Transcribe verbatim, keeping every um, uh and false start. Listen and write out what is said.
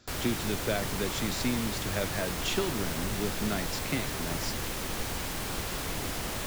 due to the fact that she seems to have had children with Knight's King. That's